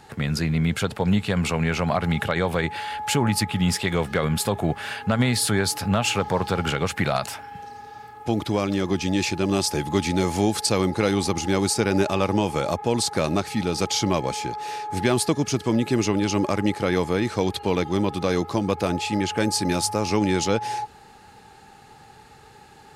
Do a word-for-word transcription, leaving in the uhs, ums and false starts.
Między innymi przed pomnikiem żołnierzom Armii Krajowej przy ulicy Kilińskiego w Białymstoku. Na miejscu jest nasz reporter Grzegorz Pilat. Punktualnie o godzinie siedemnastej w godzinę W w całym kraju zabrzmiały syreny alarmowe, a Polska na chwilę zatrzymała się. W Białymstoku przed pomnikiem żołnierzom Armii Krajowej hołd poległym oddają kombatanci, mieszkańcy miasta, żołnierze.